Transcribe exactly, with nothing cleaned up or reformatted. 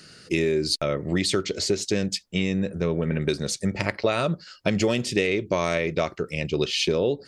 is a research assistant in the Women in Business Impact Lab. I'm joined today by Doctor Angela Schill,